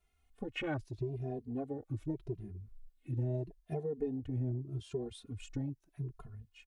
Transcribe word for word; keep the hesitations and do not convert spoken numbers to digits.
For chastity had never afflicted him. It had ever been to him a source of strength and courage.